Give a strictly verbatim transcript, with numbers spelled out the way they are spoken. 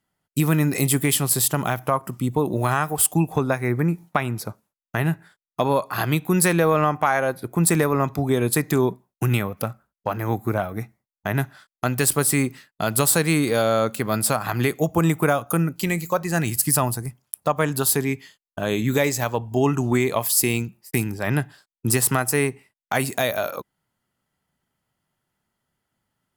even in the educational system I have talk to people उहाँको school खोल्दाखेरि पनि पाइन्छ होइन अब हामी कुन चाहिँ लेभलमा पाएर कुन चाहिँ लेभलमा पुगेर चाहिँ त्यो हुने हो त भनेको कुरा हो कि होइन अनि त्यसपछि जसरी के भन्छ हामीले ओपनली कुरा किनकि कतिजना हिचकिचाउँछ कि तपाईँले जसरी you guys have a bold way of saying things होइन जसमा चाहिँ आई आई